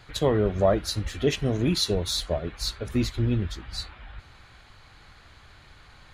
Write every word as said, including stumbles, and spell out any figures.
territorial rights and traditional resource rights of these communities.